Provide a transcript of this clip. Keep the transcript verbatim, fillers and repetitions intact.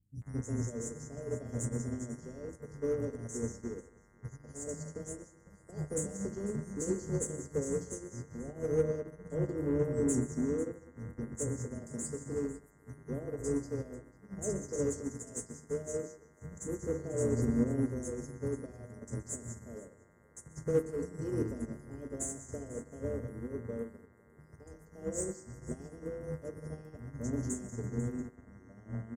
The things I was excited about when I was on J were totally obvious here. The hottest trend, thoughtful messaging, nature inspirations, raw wood, older New Orleans view, the importance of authenticity, the art of retail, art installations as displays, neutral colors and warm grays pulled back as intense color. Spoke to anything of high gloss solid color and weird golden. Hot colors, lavender, eggplant, orange massive green,